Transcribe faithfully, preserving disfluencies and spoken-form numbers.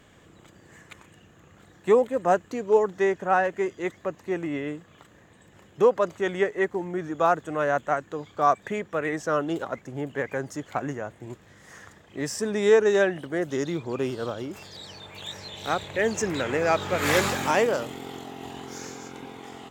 क्योंकि भर्ती बोर्ड देख रहा है कि एक पद के लिए दो पद के लिए एक उम्मीदवार चुना जाता है तो काफ़ी परेशानी आती है, वैकेंसी खाली जाती हैं, इसलिए रिजल्ट में देरी हो रही है भाई। आप टेंशन ना लें, आपका रिजल्ट आएगा।